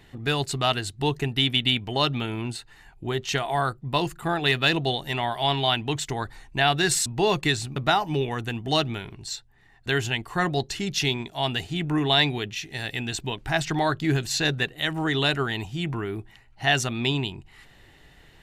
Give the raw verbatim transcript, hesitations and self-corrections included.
built about his book and D V D Blood Moons, which are both currently available in our online bookstore. Now, this book is about more than blood moons. There's an incredible teaching on the Hebrew language uh, in this book. Pastor Mark, you have said that every letter in Hebrew has a meaning.